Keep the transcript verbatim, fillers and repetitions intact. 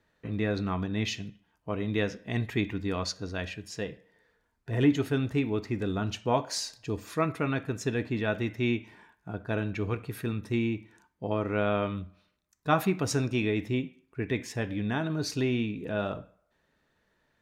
India's nomination और India's entry to the Oscars I should say. पहली जो film थी वो थी द लंच बॉक्स, जो फ्रंट रनर कंसिडर की जाती थी, करण जौहर की फिल्म थी और काफ़ी पसंद की गई थी। Critics had unanimously